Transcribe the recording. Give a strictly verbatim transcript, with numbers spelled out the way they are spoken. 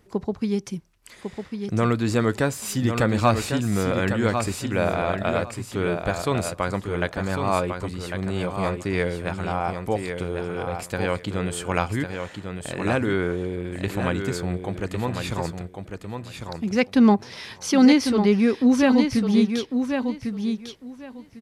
Copropriété. Copropriété. Dans le deuxième cas, si les caméras filment un lieu accessible à, à, à toute personne, si par exemple la caméra est positionnée, orientée vers la porte extérieure qui donne sur la rue, là le, les formalités sont complètement différentes. Exactement. Si on est sur des lieux ouverts au public, ouverts au public,